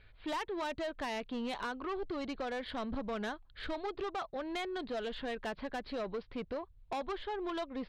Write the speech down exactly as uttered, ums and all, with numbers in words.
flat water কায়াকিংয়ে আগ্রহ তৈরি করার সম্ভাবনা সমুদ্র বা অন্যান্য জলাশয়ের কাছাকাছি অবস্থিত অবসরমূলক